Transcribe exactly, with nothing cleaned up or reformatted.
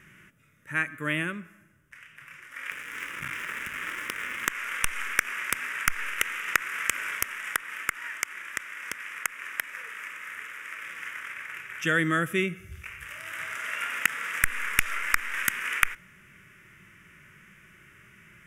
Pat Graham. Jerry Murphy.